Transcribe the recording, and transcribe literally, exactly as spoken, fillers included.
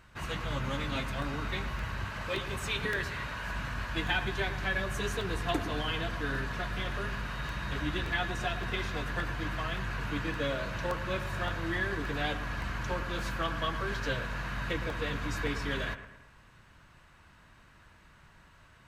Signal and running lights aren't working. What you can see here is the Happy Jack tie-down system. This helps align up your truck camper. If you didn't have this application, that's perfectly fine. If we did the torque lift front and rear, we can add torque lifts front bumpers to take up the empty space here there.